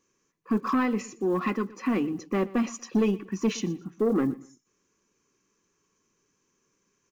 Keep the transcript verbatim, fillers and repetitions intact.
Kocaelispor had obtained their best league position performance.